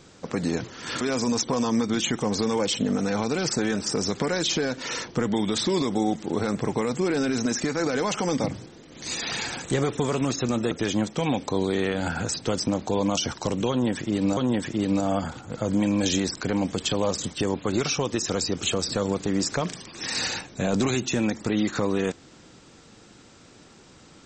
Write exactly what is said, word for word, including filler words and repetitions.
Подія пов'язана з паном Медведчуком, звинуваченнями на його адресу. Він все заперечує, прибув до суду, був у Генпрокуратурі на Різницькій і так далі. Ваш коментар? Я би повернувся на декілька тижнів тому, коли ситуація навколо наших кордонів і на, і на адмінмежі з Кримом почала суттєво погіршуватися. Росія почала стягувати війська. Другий чинник приїхали